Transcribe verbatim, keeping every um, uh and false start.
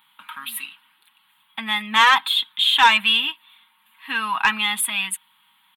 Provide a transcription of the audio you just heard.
Percy. And then Matt Shivey, who I'm going to say is